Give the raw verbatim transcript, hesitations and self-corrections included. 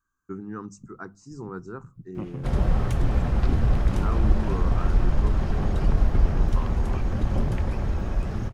devenue un petit peu acquise, on va dire. Et euh, là où, euh, à l'époque,